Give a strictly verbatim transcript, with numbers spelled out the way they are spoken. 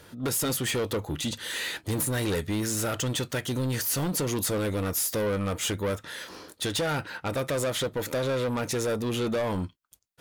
bez sensu się o to kłócić, więc najlepiej jest zacząć od takiego niechcąco rzuconego nad stołem, na przykład: ciocia, a tata zawsze powtarza, że macie za duży dom.